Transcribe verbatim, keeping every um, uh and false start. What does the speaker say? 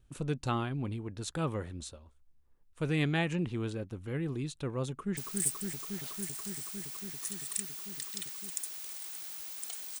for the time when he would discover himself, for they imagined he was at the very least a Rosicrucian.